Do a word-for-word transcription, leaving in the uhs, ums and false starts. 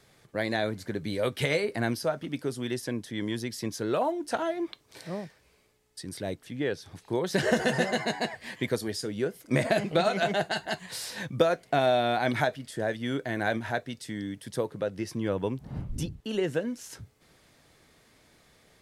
right now it's going to be okay. And I'm so happy because we listen to your music since a long time. Oh. Since like a few years, of course, because we're so youth. but but uh, I'm happy to have you, and I'm happy to, to talk about this new album, the eleventh